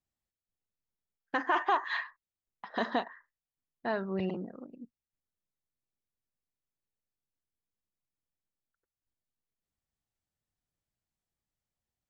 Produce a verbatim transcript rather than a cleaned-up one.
Ah, bueno, bueno.